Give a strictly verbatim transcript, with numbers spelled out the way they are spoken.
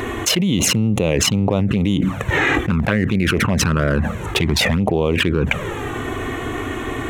七例新的新冠病例，那么单日病例数创下了这个全国这个